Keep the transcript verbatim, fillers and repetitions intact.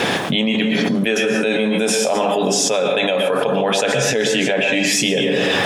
You need to visit, I mean, this, I'm going to hold this uh, thing up for a couple more seconds there so you can actually see it.